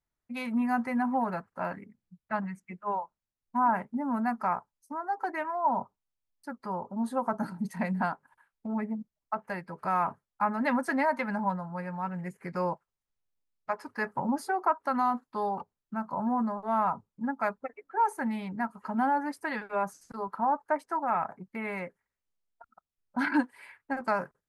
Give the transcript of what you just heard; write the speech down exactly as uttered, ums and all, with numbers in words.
げ苦手な方だったりしたんですけど、はい。でもなんか、その中でも、ちょっと面白かったなみたいな思い出もあったりとか、あのね、もちろんネガティブな方の思い出もあるんですけど、あ、ちょっとやっぱ面白かったなと、なんか思うのは、なんかやっぱりクラスになんか必ず一人はすごい変わった人がいて、なんか